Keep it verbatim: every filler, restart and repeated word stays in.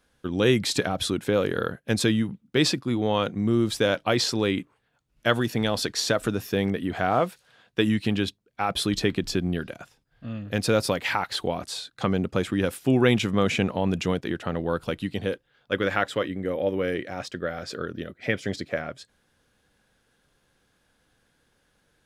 legs to absolute failure. And so you basically want moves that isolate everything else except for the thing that you have, that you can just absolutely take it to near death. Mm. And so that's like hack squats come into place where you have full range of motion on the joint that you're trying to work. Like you can hit, like with a hack squat, you can go all the way ass to grass or, you know, hamstrings to calves.